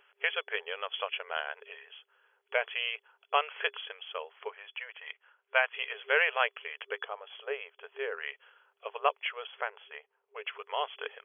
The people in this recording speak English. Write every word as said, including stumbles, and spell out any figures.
His opinion of such a man is that he unfits himself for his duty, that he is very likely to become a slave to theory, a voluptuous fancy which would master him.